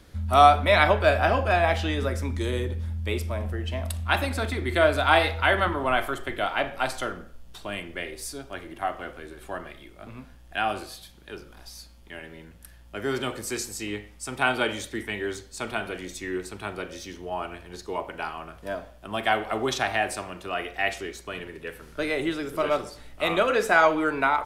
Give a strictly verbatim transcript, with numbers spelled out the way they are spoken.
Uh, man, I hope that I hope that actually is like some good bass playing for your channel. I think so too, because I I remember when I first picked up, I I started playing bass like a guitar player plays before I met you, mm-hmm. and I was just it was a mess. You know what I mean? Like there was no consistency. Sometimes I'd use three fingers, sometimes I'd use two, sometimes I'd just use one and just go up and down. Yeah. And like I, I wish I had someone to like actually explain to me the difference. Like yeah, here's like the fun about this. And um, notice how we were not